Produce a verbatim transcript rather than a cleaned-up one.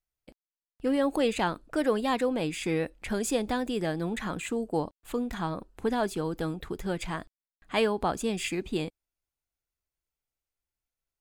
游园会上，各种亚洲美食呈现当地的农场蔬果、枫糖、葡萄酒等土特产，还有保健食品。